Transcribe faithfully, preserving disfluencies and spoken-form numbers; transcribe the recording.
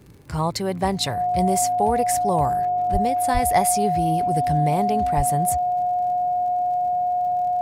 Call to adventure in this Ford Explorer, the midsize S U V with a commanding presence,